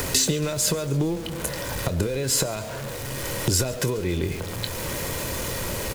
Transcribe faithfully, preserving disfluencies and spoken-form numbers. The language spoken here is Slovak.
s ním na svadbu a dvere sa zatvorili.